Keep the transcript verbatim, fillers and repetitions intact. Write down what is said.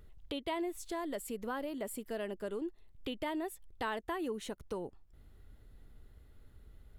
टिटॅनसच्या लसीद्वारे लसीकरण करून टिटॅनस टाळता येऊ शकतो.